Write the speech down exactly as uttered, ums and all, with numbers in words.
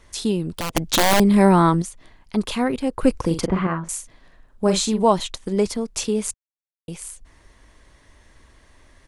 Hume gathered Jo in her arms and carried her quickly to the house, where she washed the little tear-stained face.